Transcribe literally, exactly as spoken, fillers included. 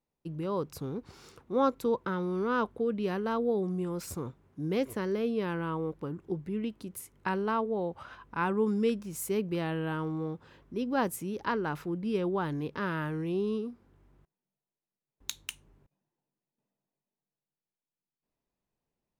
Ẹ̀gbẹ́ ọ̀tún, wọ́n to àwòrán àkóódì aláwọ̀ omi ọsàn mẹ́ta lẹ́yìn ara wọn pẹ̀lú ọ̀bíríkìtì aláwọ̀ aró méjì sẹ́gbẹ̀ẹ́ ara wọn nígbà tí àlàfo díẹ̀ wà ní àárín.